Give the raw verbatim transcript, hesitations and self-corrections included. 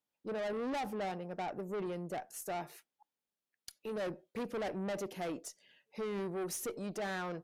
You know, I love learning about the really in-depth stuff. You know, people like Medicate, who will sit you down